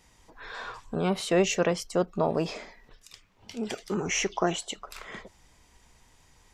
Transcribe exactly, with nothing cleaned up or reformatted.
У меня все еще растет новый мой щекастик.